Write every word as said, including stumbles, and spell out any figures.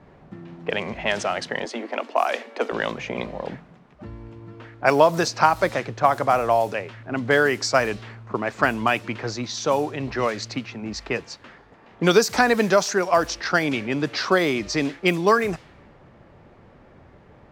getting hands-on experience that you can apply to the real machining world. I love this topic. I could talk about it all day. And I'm very excited for my friend Mike because he so enjoys teaching these kids. You know, this kind of industrial arts training in the trades, in, in learning